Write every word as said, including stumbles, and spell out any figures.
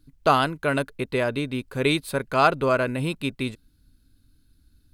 ਧਾਨ, ਕਣਕ ਇਤਿਆਦਿ ਦੀ ਖ਼ਰੀਦ ਸਰਕਾਰ ਦੁਆਰਾ ਨਹੀਂ ਕੀਤੀ